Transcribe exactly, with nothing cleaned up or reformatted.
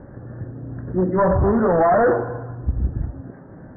Get your food or water.